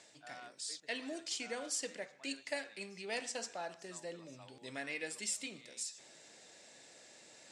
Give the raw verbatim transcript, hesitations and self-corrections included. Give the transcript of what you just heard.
El Mukshidam se practica en diversas partes del mundo, de maneras distintas.